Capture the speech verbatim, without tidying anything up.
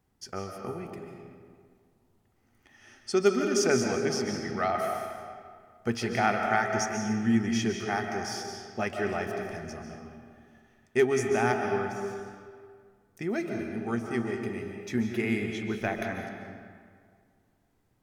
of awakening. So the Buddha says, look, this is going to be rough, but you got to practice, and you really should practice like your life depends on it. It was that worth the awakening, worth the awakening to engage with that kind of